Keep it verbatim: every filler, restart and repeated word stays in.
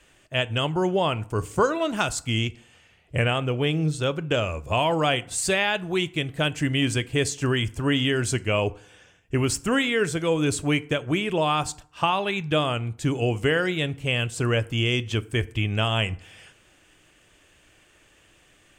at number one for Furlan Husky and On the Wings of a Dove. All right, sad week in country music history three years ago. It was three years ago this week that we lost Holly Dunn to ovarian cancer at the age of fifty-nine.